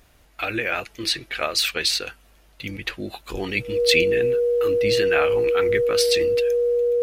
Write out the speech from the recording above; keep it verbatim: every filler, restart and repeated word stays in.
Alle Arten sind Grasfresser, die mit hochkronigen Zähnen an diese Nahrung angepasst sind.